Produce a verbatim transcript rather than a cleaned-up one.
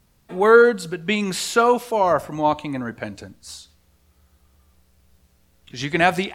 words, but being so far from walking in repentance. Because you can have the